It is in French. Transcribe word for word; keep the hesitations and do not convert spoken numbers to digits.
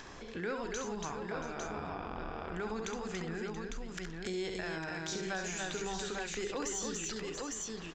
le retour, euh, le retour veineux, le retour veineux et euh, qui va justement s'occuper aussi, aussi du